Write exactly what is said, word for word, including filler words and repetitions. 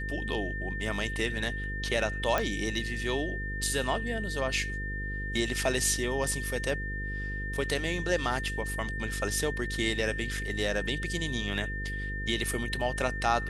Poodle, minha mãe teve, né? Que era toy, ele viveu dezenove anos, eu acho. E ele faleceu, assim, foi até, foi até meio emblemático a forma como ele faleceu, porque ele era bem, ele era bem pequenininho, né? E ele foi muito maltratado